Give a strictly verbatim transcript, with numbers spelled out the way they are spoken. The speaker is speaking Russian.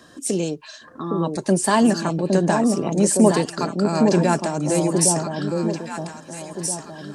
потенциальных работодателей. Они смотрят, как ребята отдаются.